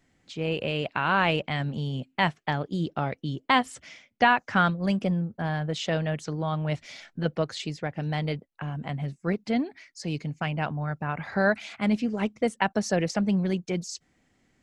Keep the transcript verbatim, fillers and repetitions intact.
J A I M E F L E R E S dot com. Link in uh, the show notes along with the books she's recommended um, and has written, so you can find out more about her. And if you liked this episode, if something really did